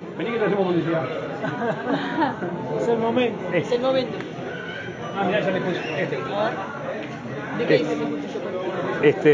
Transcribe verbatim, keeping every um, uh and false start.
Vení que te hacemos publicidad. Es el momento. Es el momento. Ah, mirá, ya le puse este. A ver. ¿De qué dice que escucho yo? Este.